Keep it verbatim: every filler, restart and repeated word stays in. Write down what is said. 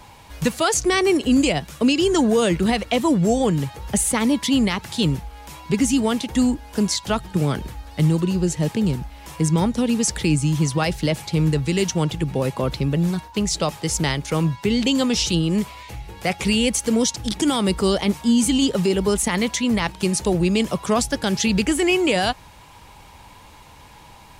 The first man in India, or maybe in the world, to have ever worn a sanitary napkin because he wanted to construct one and nobody was helping him. His mom thought he was crazy. His wife left him. The village wanted to boycott him, but nothing stopped this man from building a machine that creates the most economical and easily available sanitary napkins for women across the country. Because in India,